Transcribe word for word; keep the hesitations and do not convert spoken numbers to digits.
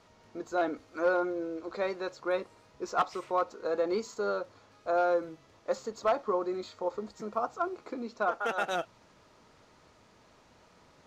mit seinem, ähm, okay, that's great, ist ab sofort äh, der nächste ähm, S C zwei Pro, den ich vor fünfzehn Parts angekündigt habe.